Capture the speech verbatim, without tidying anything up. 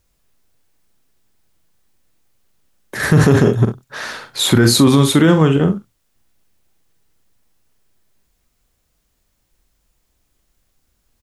Süresi uzun sürüyor mu hocam?